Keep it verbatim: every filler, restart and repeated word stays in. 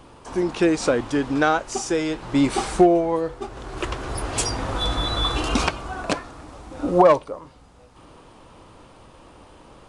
Just in case I did not say it before, welcome.